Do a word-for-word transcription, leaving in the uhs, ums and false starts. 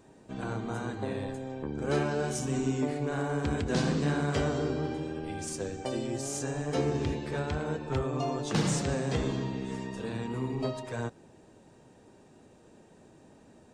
A mane prázdnych nádania i sety serkať proč sve trenutka.